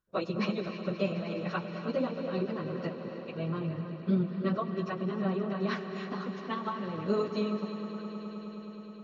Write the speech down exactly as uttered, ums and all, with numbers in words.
ปล่อยทิ้งให้อยู่กับคนแก่ อะไรอย่างเงี้ยค่ะ อุ๊ย แต่อย่างอายุขนาดนั้น แต่แข็งแรงมากเลยนะ อืม นางก็มีการไปนั่งดาย่งดา หญ้า ตามหน้าบ้าน อะไรอย่างเงี้ย เออ จริง